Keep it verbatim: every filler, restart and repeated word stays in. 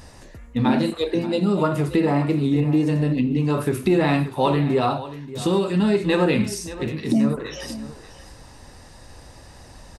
Imagine getting, you know, one hundred fifty rank in E N Ds and then ending up fifty rank all India. So, you know, it never ends. It, it never ends.